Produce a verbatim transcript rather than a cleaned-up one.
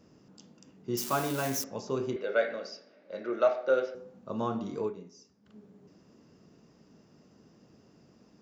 His funny lines also hit the right notes and drew laughter among the audience.